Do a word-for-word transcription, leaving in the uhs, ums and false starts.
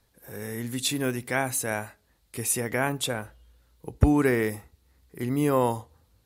eh, il vicino di casa che si aggancia, oppure il mio